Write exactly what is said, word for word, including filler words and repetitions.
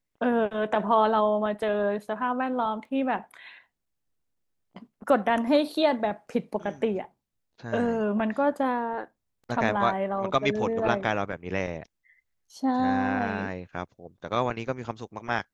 เออแต่พอเรามาเจอสภาพแวดล้อมที่แบบกดดันให้เครียดแบบผิดปอืมกติอ่ะใช่เออมันก็จะร่างกายทำมันก็ลายเรามันก็ไปมีผลกับเรื่อยร่างกายเราแบบนี้แหละๆใชใช่่ครับผมแต่ก็วันนี้ก็มีความสุขมาก